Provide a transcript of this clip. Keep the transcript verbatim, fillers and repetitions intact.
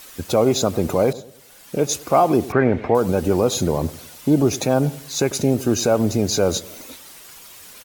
to tell you something twice, it's probably pretty important that you listen to him. Hebrews ten, sixteen through seventeen says,